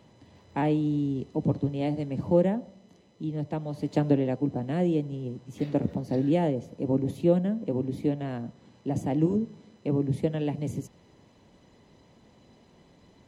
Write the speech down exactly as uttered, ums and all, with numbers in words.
hay oportunidades de mejora y no estamos echándole la culpa a nadie ni diciendo responsabilidades. Evoluciona, evoluciona la salud, evolucionan las necesidades.